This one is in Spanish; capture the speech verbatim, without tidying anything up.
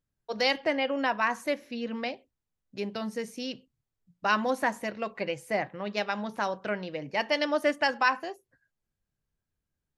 poder tener una base firme y entonces sí, vamos a hacerlo crecer, ¿no? Ya vamos a otro nivel. Ya tenemos estas bases,